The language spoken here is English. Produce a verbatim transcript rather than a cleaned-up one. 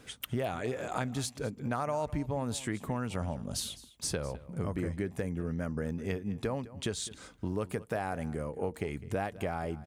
Yeah, I, I'm just, uh, not all people on the street corners are homeless. So it would okay. be a good thing to remember. And, it, and don't just look at that and go, okay, that guy